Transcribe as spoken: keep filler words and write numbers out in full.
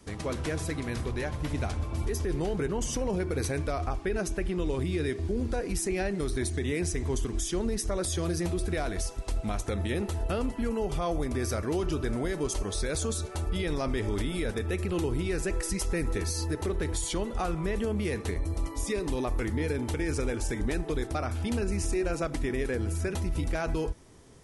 en cualquier segmento de actividad. Este nombre no solo representa apenas tecnología de punta y cien años de experiencia en construcción de instalaciones industriales, mas también amplio know-how en desarrollo de nuevos procesos y en la mejoría de tecnologías existentes de protección al medio ambiente, siendo la primera empresa del segmento de parafinas y ceras a obtener el certificado